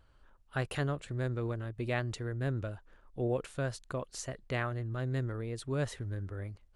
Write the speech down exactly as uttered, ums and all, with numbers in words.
I cannot remember when I began to remember, or what first got set down in my memory as worth remembering.